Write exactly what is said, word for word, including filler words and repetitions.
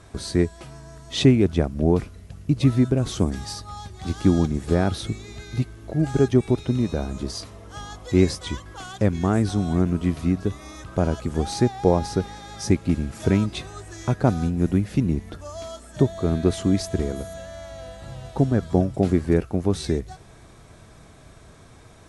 você, cheia de amor e de vibrações, de que o universo lhe cubra de oportunidades. Este é mais um ano de vida para que você possa seguir em frente a caminho do infinito, tocando a sua estrela. Como é bom conviver com você!